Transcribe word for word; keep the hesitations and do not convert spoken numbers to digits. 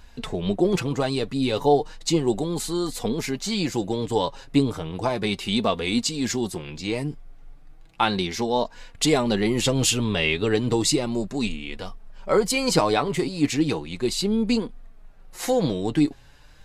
土木工程专业毕业后，进入公司从事技术工作，并很快被提拔为技术总监。按理说，这样的人生是每个人都羡慕不已的，而金小阳却一直有一个心病，父母对